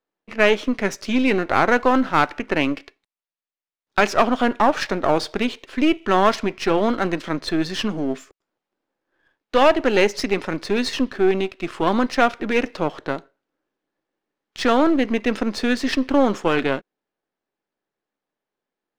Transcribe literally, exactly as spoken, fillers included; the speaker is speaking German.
Reichen Kastilien und Aragon hart bedrängt. Als auch noch ein Aufstand ausbricht, flieht Blanche mit Joan an den französischen Hof. Dort überlässt sie dem französischen König die Vormundschaft über ihre Tochter. Joan wird mit dem französischen Thronfolger